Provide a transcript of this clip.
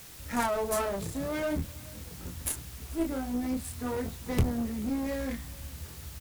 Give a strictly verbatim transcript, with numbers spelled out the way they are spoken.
power, water, sewer. We got a nice storage bin under here.